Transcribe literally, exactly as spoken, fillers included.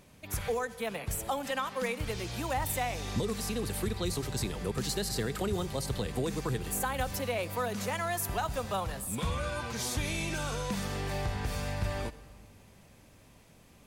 Or gimmicks. Owned and operated in the U S A. Moto Casino is a free-to-play social casino. No purchase necessary. twenty-one plus to play. Void where prohibited. Sign up today for a generous welcome bonus. Moto Casino.